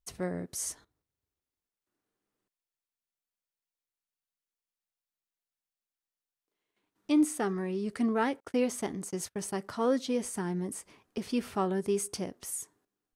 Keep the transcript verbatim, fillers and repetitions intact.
It's verbs. In summary, you can write clear sentences for psychology assignments if you follow these tips.